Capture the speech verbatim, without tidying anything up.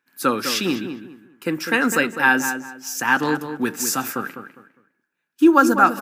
So Sheen can translate as saddled with suffering. He was about